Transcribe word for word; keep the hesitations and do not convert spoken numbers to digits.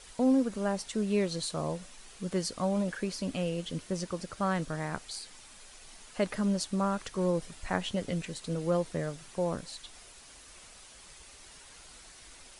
Only with the last two years or so, with his own increasing age and physical decline perhaps, had come this marked growth of passionate interest in the welfare of the forest.